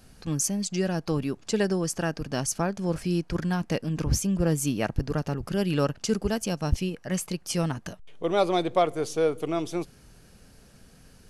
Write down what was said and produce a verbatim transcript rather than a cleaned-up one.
în sens giratoriu. Cele două straturi de asfalt vor fi turnate într-o singură zi, iar pe durata lucrărilor, circulația va fi restricționată. Urmează mai departe să turnăm sens